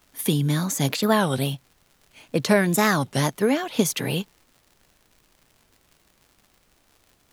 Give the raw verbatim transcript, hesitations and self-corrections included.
female sexuality. It turns out that throughout history,